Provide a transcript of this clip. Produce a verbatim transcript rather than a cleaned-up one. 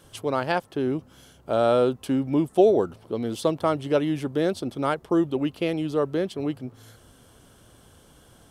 when I have to uh, to move forward. I mean, sometimes you got to use your bench, and tonight proved that we can use our bench and we can